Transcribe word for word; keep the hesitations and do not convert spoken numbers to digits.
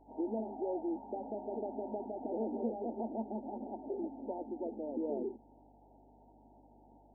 Relax, Yogi. Back, back, back, back, back, back, back, back. Stop, stop, stop. Yeah.